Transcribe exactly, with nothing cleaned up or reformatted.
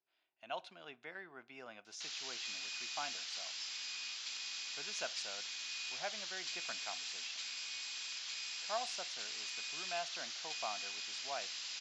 and ultimately very revealing of the situation in which we find ourselves. For this episode, we're having a very different conversation. Carl Setzer is the brewmaster and co-founder with his wife